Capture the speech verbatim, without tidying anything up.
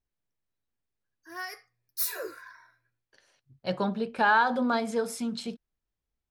Ai, tchiu. É complicado, mas eu senti